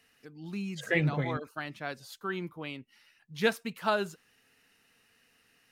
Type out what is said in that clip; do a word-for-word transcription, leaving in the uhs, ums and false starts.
leads Scream in a Queen. horror franchise, a Scream Queen, just because